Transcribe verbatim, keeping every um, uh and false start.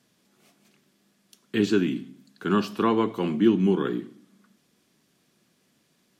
És a dir, que no es troba com Bill Murray.